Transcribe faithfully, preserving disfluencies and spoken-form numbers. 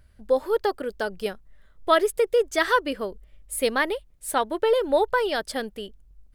ବହୁତ କୃତଜ୍ଞ, ପରିସ୍ଥିତି ଯାହା ବି ହଉ, ସେମାନେ ସବୁବେଳେ ମୋ ପାଇଁ ଅଛନ୍ତି ।